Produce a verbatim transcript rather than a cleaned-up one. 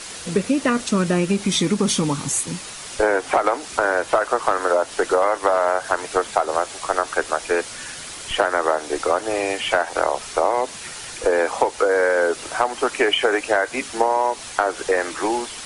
بخیر، در چهار دقیقه پیش رو با شما هستیم. سلام سرکار خانم رستگار و همینطور سلامت میکنم خدمت شنوندگان شهر آفتاب. خب همونطور که اشاره کردید ما از امروز